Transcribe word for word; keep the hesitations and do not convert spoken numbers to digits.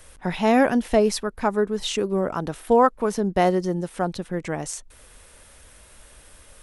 Her hair and face were covered with sugar, and a fork was embedded in the front of her dress.